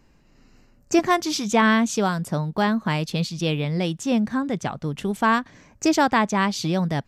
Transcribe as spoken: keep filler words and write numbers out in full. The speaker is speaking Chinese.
健康知识家希望从关怀全世界人类健康的角度出发，介绍大家实用的